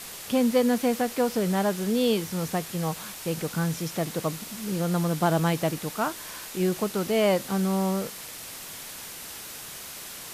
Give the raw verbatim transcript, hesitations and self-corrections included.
健全な政策競争にならずに、そのさっきの選挙監視したりとかいろんなものばらまいたりとかいうことで、あの